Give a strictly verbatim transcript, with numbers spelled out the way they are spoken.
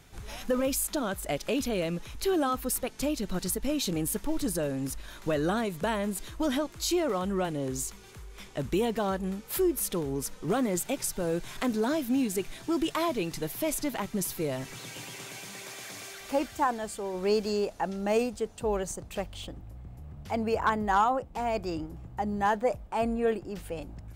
The race starts at eight a m to allow for spectator participation in supporter zones, where live bands will help cheer on runners. A beer garden, food stalls, runners' expo and live music will be adding to the festive atmosphere. Cape Town is already a major tourist attraction, and we are now adding another annual event